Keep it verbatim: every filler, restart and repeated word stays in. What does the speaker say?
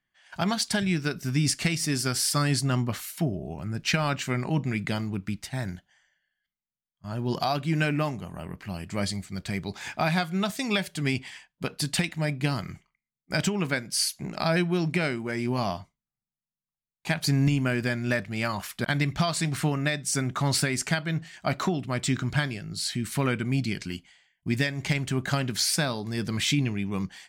I must tell you that these cases are size number four, and the charge for an ordinary gun would be ten. I will argue no longer, I replied, rising from the table. I have nothing left to me but to take my gun. At all events, I will go where you are. Captain Nemo then led me aft, and in passing before Ned's and Conseil's cabin, I called my two companions, who followed immediately. We then came to a kind of cell near the machinery room,